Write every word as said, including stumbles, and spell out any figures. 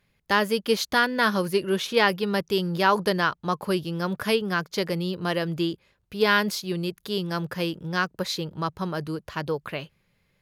ꯇꯥꯖꯤꯀꯤꯁꯇꯥꯟꯅ ꯍꯧꯖꯤꯛ ꯔꯨꯁꯤꯌꯥꯒꯤ ꯃꯇꯦꯡ ꯌꯥꯎꯗꯅ ꯃꯈꯣꯏꯒꯤ ꯉꯝꯈꯩ ꯉꯥꯛꯆꯒꯅꯤ ꯃꯔꯝꯗꯤ ꯄ꯭ꯌꯥꯟꯖ ꯌꯨꯅꯤꯠꯀꯤ ꯉꯝꯈꯩ ꯉꯥꯛꯄꯁꯤꯡ ꯃꯐꯝ ꯑꯗꯨ ꯊꯥꯗꯣꯛꯈ꯭ꯔꯦ꯫